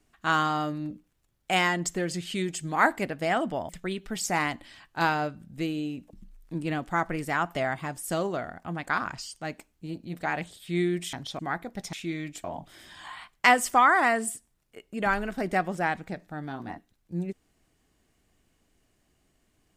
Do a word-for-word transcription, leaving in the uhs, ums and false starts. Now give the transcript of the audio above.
Um, and there's a huge market available. three percent of the, you know, properties out there have solar. Oh my gosh. Like you, you've got a huge potential, market potential. Huge. As far as, you know, I'm going to play devil's advocate for a moment.